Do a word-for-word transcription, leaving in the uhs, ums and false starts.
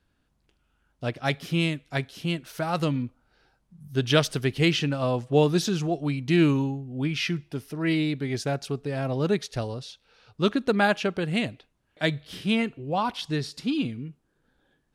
Like, I can't, I can't fathom the justification of, well, this is what we do. We shoot the three because that's what the analytics tell us. Look at the matchup at hand. I can't watch this team